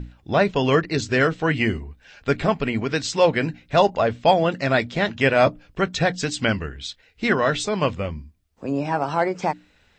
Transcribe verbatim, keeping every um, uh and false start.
Life Alert is there for you. The company, with its slogan, "Help, I've fallen and I can't get up," protects its members. Here are some of them. When you have a heart attack,